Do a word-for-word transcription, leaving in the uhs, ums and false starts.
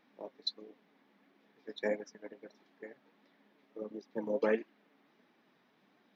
आप इसको जैसे चाहे वैसे खड़े कर सकते हैं। तो हम इसमें मोबाइल